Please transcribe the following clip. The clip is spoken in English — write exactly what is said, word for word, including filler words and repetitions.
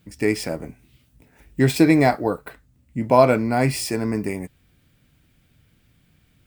It's day seven. You're sitting at work. You bought a nice cinnamon Danish.